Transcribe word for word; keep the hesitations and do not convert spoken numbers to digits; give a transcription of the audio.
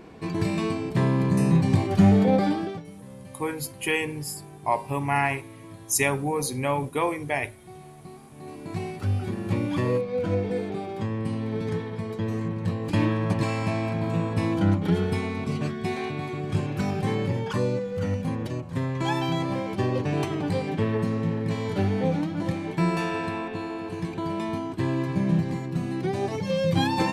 Constraints of her mind, there was no going back.